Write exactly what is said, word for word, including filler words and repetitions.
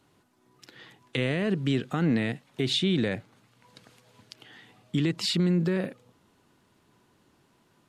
Eğer bir anne eşiyle iletişiminde